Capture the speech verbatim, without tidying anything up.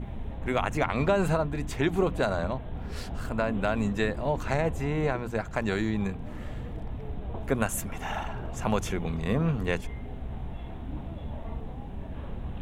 그리고 아직 안 간 사람들이 제일 부럽지 않아요? 아, 난, 난 이제 어 가야지 하면서 약간 여유 있는. 끝났습니다. 삼오칠공님. 예.